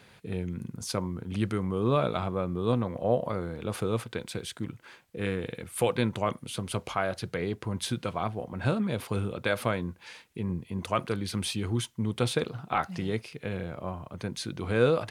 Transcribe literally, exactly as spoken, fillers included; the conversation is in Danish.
øh, som lige er blevet mødre, eller har været mødre nogle år, øh, eller fædre for den sags skyld, øh, får den drøm, som så peger tilbage på en tid, der var, hvor man havde mere frihed, og derfor en, en, en drøm, der ligesom siger, husk nu dig selv-agtig, ja. ikke? Øh, og, og den tid, du havde, og